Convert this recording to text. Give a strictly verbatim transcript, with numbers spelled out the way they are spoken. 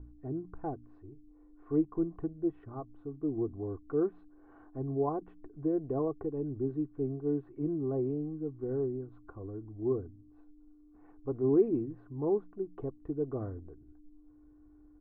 and Patsy frequented the shops of the woodworkers and watched their delicate and busy fingers inlaying the various colored woods. But Louise mostly kept to the garden.